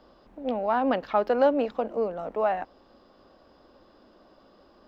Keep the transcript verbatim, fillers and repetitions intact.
หนูว่าเหมือนเขาจะเริ่มมีคนอื่นแล้วด้วยอะ